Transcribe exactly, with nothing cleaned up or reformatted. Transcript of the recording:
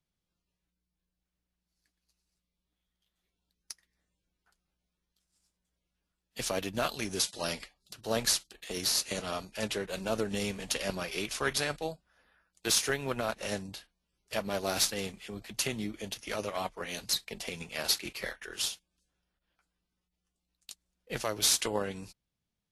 If I did not leave this blank, the blank space, and um, entered another name into M I eight, for example, the string would not end at my last name. It would continue into the other operands containing ASCII characters. If I was storing